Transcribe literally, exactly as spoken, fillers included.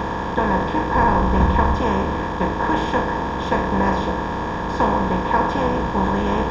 dans la plupart des quartiers de Küçükçekmece sont des quartiers ouvriers